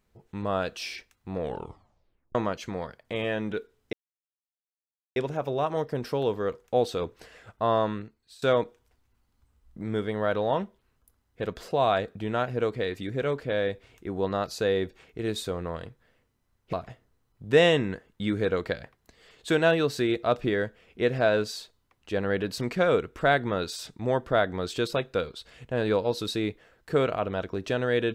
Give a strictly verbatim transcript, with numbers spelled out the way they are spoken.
much more. So much more. And able to have a lot more control over it also. Um, so, moving right along. Hit apply. Do not hit OK. If you hit OK, it will not save. It is so annoying. Hit apply. Then you hit OK. So now you'll see up here, it has generated some code. Pragmas, more pragmas, just like those. Now you'll also see code automatically generated.